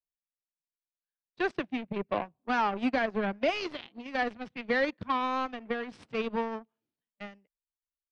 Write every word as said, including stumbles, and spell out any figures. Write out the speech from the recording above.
Just a few people. Wow, you guys are amazing. You guys must be very calm and very stable. And